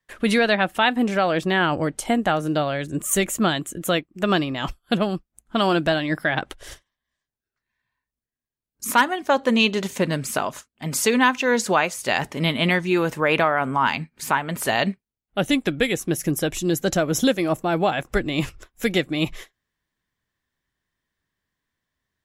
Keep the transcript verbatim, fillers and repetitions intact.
Would you rather have five hundred dollars now or ten thousand dollars in six months? It's like the money now. I don't I don't want to bet on your crap. Simon felt the need to defend himself, and soon after his wife's death, in an interview with Radar Online, Simon said, I think the biggest misconception is that I was living off my wife, Brittany. Forgive me.